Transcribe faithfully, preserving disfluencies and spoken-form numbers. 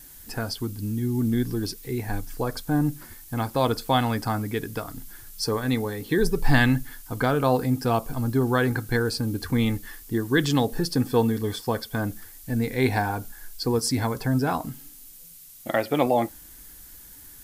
test with the new Noodler's Ahab Flex pen, and I thought it's finally time to get it done. So anyway, here's the pen. I've got it all inked up. I'm going to do a writing comparison between the original piston fill Noodler's Flex pen and the Ahab. So let's see how it turns out. All right, it's been a long